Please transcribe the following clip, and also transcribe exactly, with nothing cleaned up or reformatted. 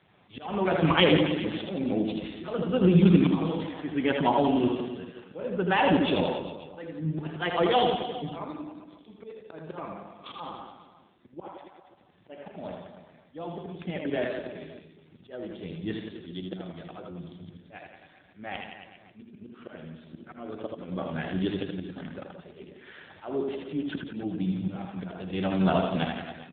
Y'all know that's my emoji. I was literally using my own tactics against my own little sister. What is the matter with y'all? Like, what? Like, are y'all dumb? Stupid or dumb? Huh? What? Like, come on. Y'all really can't be that stupid. Jerry King, you're stupid, you're dumb, you're ugly, you're fat. Matt, new friends. I'm not talking about Matt, you're just friends. I will take you to the movie, you know, I forgot that they don't love Matt.